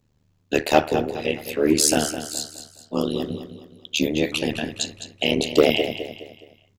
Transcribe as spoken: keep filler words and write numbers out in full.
The couple had three sons, William, Junior Clement, and Dan.